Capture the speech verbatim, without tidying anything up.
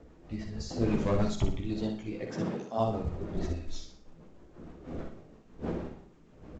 It is necessary for us to diligently accept all our good results.